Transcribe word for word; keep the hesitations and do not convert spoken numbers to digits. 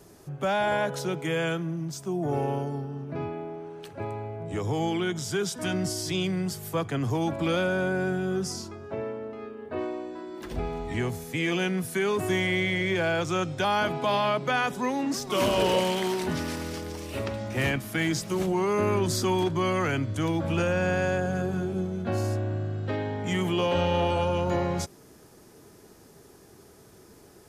Backs against the wall. Your whole existence seems fucking hopeless. You're feeling filthy as a dive bar bathroom stall. Can't face the world sober and dopeless. You've lost